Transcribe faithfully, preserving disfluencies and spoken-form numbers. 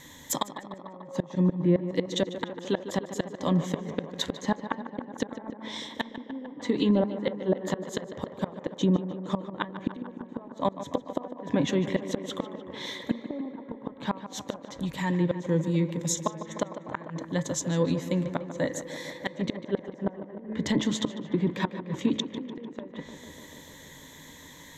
It's on social media. It's just Let's Have Sex on Facebook, Twitter, and Instagram. And to email us at let's have sex podcast at gmail dot com. And if you do podcast on Spotify, just make sure you click subscribe. And podcast, but you can leave us a review, give us five stars, and let us know what you think about it. And if you do let us know potential stories we could cover in the future,